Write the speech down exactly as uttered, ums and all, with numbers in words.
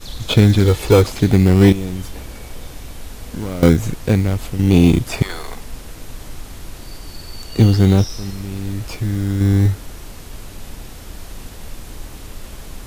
The change of the flux through the meridians was enough for me to, it was enough for me to